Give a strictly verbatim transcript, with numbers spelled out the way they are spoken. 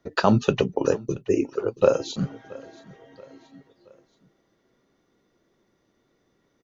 comfortable it would be for a person.